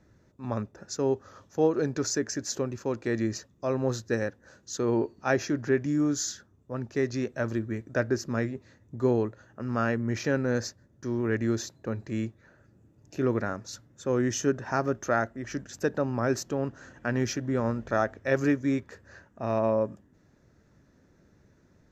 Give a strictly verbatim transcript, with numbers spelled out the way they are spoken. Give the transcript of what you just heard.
month. So four into six, it's twenty-four kgs, almost there. So I should reduce one kilogram every week. That is my goal, and my mission is to reduce twenty kilograms. So you should have a track, you should set a milestone, and you should be on track every week. uh,